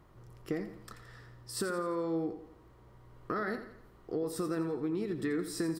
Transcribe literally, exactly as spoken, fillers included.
Okay, so all right. Also, then what we need to do, since